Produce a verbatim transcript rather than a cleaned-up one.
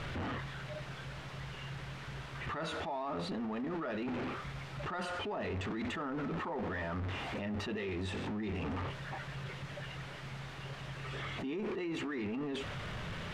Press pause, and when you're ready, press play to return to the program and today's reading. The eighth day's reading is